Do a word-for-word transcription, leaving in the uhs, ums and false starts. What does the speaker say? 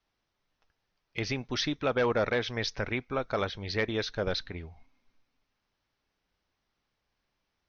És impossible veure res més terrible que les misèries que descriu.